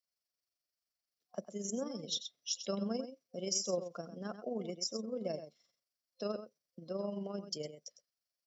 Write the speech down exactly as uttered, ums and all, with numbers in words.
А ты знаешь, что мы, рисовка, на улицу гулять, то домодед.